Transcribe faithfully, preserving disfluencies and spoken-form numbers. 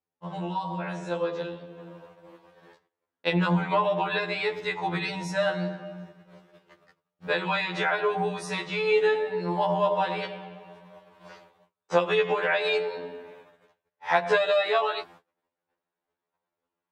الله عز وجل إنه المرض الذي يفتك بالإنسان بل ويجعله سجينا وهو طليق، تضيق العين حتى لا يرى